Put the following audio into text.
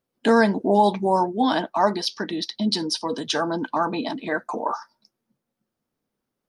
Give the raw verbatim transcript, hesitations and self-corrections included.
During World War One, Argus produced engines for the German Army and Air Corps.